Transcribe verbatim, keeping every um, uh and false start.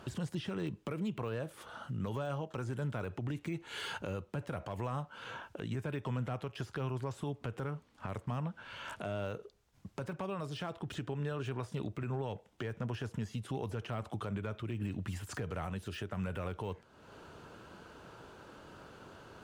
My jsme slyšeli první projev nového prezidenta republiky Petra Pavla. Je tady komentátor Českého rozhlasu Petr Hartmann. Petr Pavel na začátku připomněl, že vlastně uplynulo pět nebo šest měsíců od začátku kandidatury, kdy u Písecké brány, což je tam nedaleko od